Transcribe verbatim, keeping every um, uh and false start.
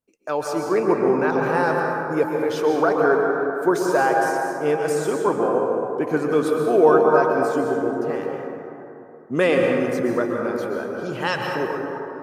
L C Greenwood will now have the official record for sacks in a Super Bowl because of those four back in Super Bowl ten. Man, he needs to be recognized for that. He had four.